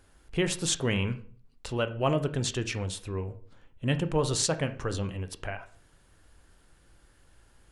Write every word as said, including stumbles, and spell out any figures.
Pierce the screen to let one of the constituents through and interpose a second prism in its path.